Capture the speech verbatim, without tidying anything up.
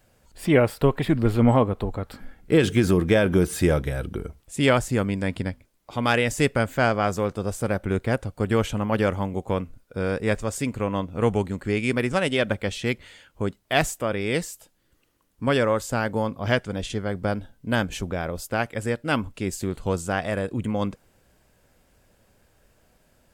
Sziasztok, és üdvözlöm a hallgatókat! És Gizur Gergőt, szia Gergő! Szia, szia mindenkinek! Ha már ilyen szépen felvázoltad a szereplőket, akkor gyorsan a magyar hangokon, illetve a szinkronon robogjunk végig, mert itt van egy érdekesség, hogy ezt a részt Magyarországon a hetvenes években nem sugározták, ezért nem készült hozzá ered, úgymond